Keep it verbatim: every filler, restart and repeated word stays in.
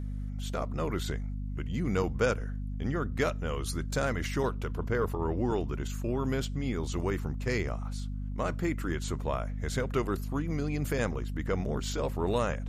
Stop noticing, but you know better. And your gut knows that time is short to prepare for a world that is four missed meals away from chaos. My Patriot Supply has helped over three million families become more self-reliant